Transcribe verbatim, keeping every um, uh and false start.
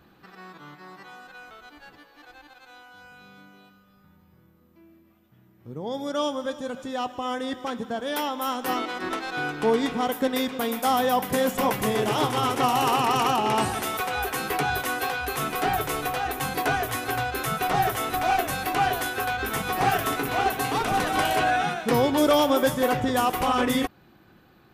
रोम रोम विच रचिया पानी पंज दरियावां दा, कोई फर्क नहीं पैंदा औखे सौखे रावां दा। रोम रोम विच रचिया पानी